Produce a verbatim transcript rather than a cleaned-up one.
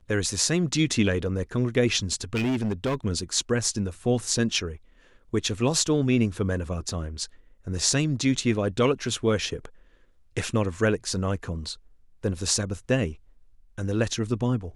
there is the same duty laid on their congregations to believe in the dogmas expressed in the fourth century, which have lost all meaning for men of our times, and the same duty of idolatrous worship, if not of relics and icons, than of the Sabbath day and the letter of the Bible.